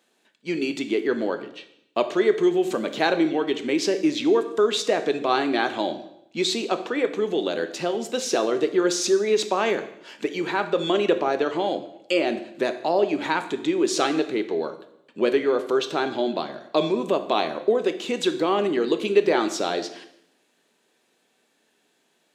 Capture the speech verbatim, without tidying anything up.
You need to get your mortgage. A pre-approval from Academy Mortgage Mesa is your first step in buying that home. You see, a pre-approval letter tells the seller that you're a serious buyer, that you have the money to buy their home, and that all you have to do is sign the paperwork. Whether you're a first-time home buyer, a move-up buyer, or the kids are gone and you're looking to downsize,